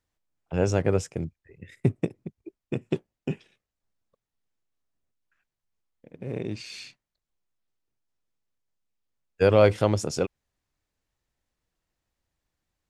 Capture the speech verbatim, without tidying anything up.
عايزها كده اسكندريه. ايش؟ ايه رايك خمس اسئله؟